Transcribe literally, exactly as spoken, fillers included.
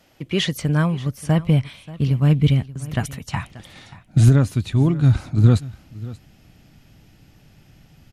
И пишите нам в WhatsApp или Viber. Здравствуйте. Здравствуйте, Ольга. Здравствуйте.